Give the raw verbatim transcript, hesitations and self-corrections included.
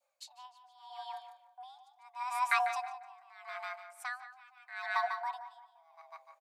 രശ്മിയും meet brothers അച്ഛനും ചേർന്നാണ് sound album ഒരുക്കിയിരിക്കുന്നത്.